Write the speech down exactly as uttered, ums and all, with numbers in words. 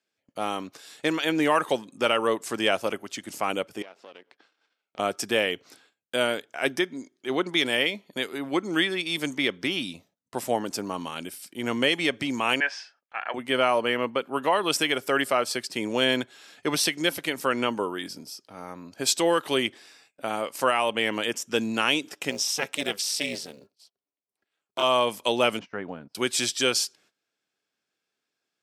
Um, in, in the article that I wrote for The Athletic, which you can find up at The Athletic uh, today, uh, I didn't. It wouldn't be an A, and it, it wouldn't really even be a B performance in my mind. If you know, maybe a B minus, I would give Alabama. But regardless, they get a thirty-five sixteen win. It was significant for a number of reasons. Um, historically, uh, for Alabama, it's the ninth consecutive season of eleven straight wins, which is just